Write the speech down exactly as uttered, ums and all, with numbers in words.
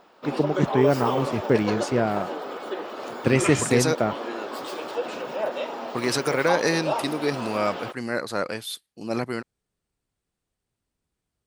Y como que estoy ganado sin experiencia trescientos sesenta. Porque esa carrera eh, entiendo que es nueva, es primera, o sea, es una de las primeras